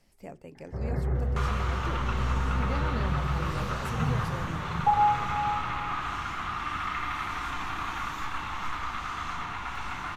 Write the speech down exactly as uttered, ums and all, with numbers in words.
helt enkelt. Och jag tror att det är så mycket dumt. Det handlar om att han gör det. Alltså det är också...